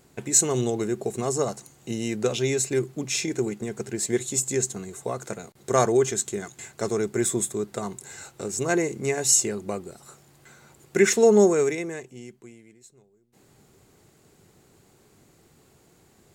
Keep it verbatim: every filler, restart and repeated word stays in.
написано много веков назад. И даже если учитывать некоторые сверхъестественные факторы, пророческие, которые присутствуют там, знали не о всех богах. Пришло новое время, и появились новые.